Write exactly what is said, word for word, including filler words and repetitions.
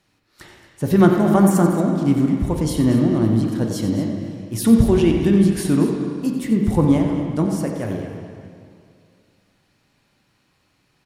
Ça fait maintenant vingt-cinq ans qu'il évolue professionnellement dans la musique traditionnelle et son projet de musique solo est une première dans sa carrière.